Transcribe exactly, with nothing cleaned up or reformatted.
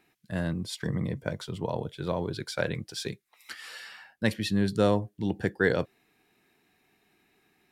and streaming Apex as well, which is always exciting to see. Next piece of news, though, little pick rate up.